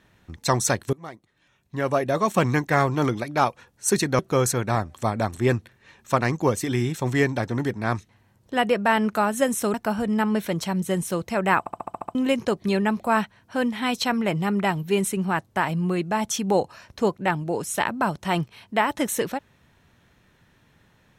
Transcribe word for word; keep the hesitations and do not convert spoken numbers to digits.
trong sạch vững mạnh. Nhờ vậy đã góp phần nâng cao năng lực lãnh đạo, sức chiến đấu cơ sở Đảng và đảng viên. Phản ánh của Sĩ Lý, phóng viên Đài Tiếng nói Việt Nam. Là địa bàn có dân số có hơn năm mươi phần trăm dân số theo đạo. Liên tục nhiều năm qua, hơn hai trăm lẻ năm đảng viên sinh hoạt tại mười ba chi bộ thuộc Đảng bộ xã Bảo Thành đã thực sự phát